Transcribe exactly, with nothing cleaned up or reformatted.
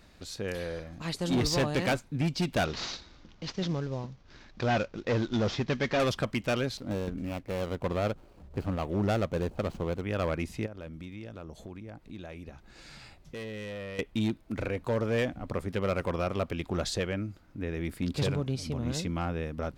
Eh, ah, este és molt bo, set eh? pecats digitals. Este és molt bo. Clar, el, los siete pecados capitales, eh, n'hi ha que recordar que son la gula, la pereza, la soberbia, la avaricia, la envidia, la lujuria i la ira. Eh, i recorde, aprofite per a recordar la pel·lícula Seven de David Fincher, boníssima, boníssima eh? de Brad